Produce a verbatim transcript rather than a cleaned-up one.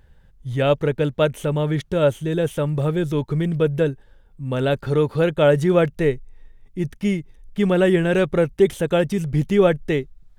या प्रकल्पात समाविष्ट असलेल्या संभाव्य जोखमींबद्दल मला खरोखर काळजी वाटतेय, इतकी की मला येणाऱ्या प्रत्येक सकाळचीच भीती वाटते.